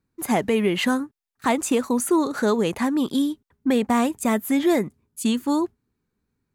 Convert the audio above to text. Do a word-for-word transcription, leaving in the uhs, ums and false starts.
彩贝润霜含茄红素和维他命 E， 美白加滋润肌肤。